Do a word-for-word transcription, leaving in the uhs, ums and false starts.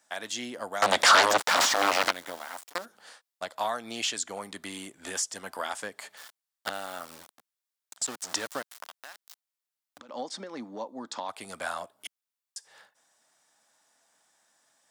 strategy around the kind of customers we're going to go after. Like, our niche is going to be this demographic. Um, so it's different from that. But ultimately, what we're talking about